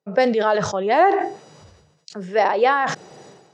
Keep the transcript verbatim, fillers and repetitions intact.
בין דירה לכל ילד, והיה